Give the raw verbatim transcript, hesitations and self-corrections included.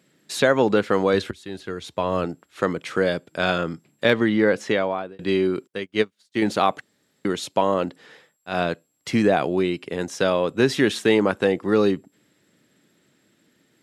several different ways for students to respond from a trip. Um, every year at C I Y, they do they give students the opportunity to respond uh, to that week. And so this year's theme, I think, really